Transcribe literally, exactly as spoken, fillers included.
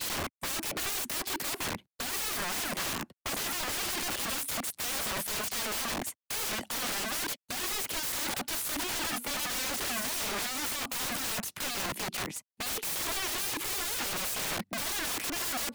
Features.